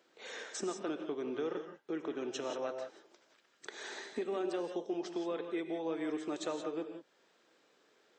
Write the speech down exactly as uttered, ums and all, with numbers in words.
Сынақтан өтпөгөндөр өлкөдөн чыгарылат. Ирландиялык окумуштуулар Эбола вирусуна чалдыгып,